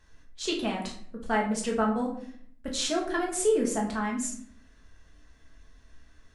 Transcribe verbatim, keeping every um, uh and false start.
"She can't," replied Mister Bumble, "but she'll come and see you sometimes."